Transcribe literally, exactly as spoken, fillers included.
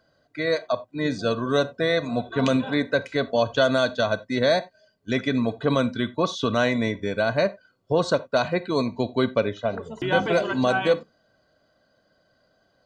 के अपनी ज़रूरतें मुख्यमंत्री तक के पहुंचाना चाहती है, लेकिन मुख्यमंत्री को सुनाई नहीं दे रहा है। हो सकता है कि उनको कोई परेशानी हो। मध्य